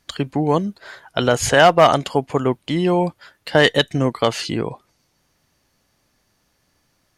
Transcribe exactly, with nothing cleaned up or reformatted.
kontribuon al la serba antropologio kaj etnografio.